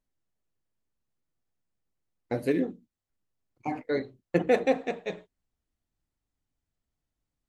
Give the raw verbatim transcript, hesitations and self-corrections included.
¿En serio? Ah, qué cague.